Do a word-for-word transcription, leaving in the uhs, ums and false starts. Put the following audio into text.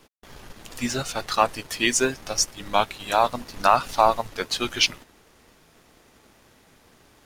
Dieser vertrat die These, dass die Magyaren die Nachfahren der türkischen